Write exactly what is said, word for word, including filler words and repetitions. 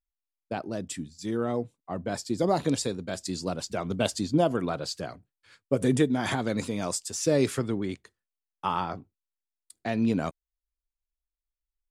That led to zero. Our besties, I'm not going to say the besties let us down. The besties never let us down, but they did not have anything else to say for the week. Uh, and, you know,